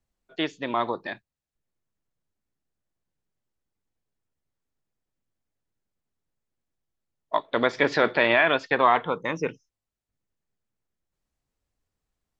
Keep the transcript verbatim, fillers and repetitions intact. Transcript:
तीस दिमाग होते हैं। ऑक्टोपस कैसे होते हैं यार, उसके तो आठ होते हैं सिर्फ।